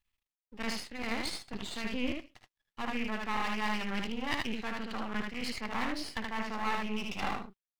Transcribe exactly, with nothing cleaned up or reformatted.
Després, tot seguit, arriba a ca la iaia Maria i fa tot el mateix que abans a casa l'avi Miquel.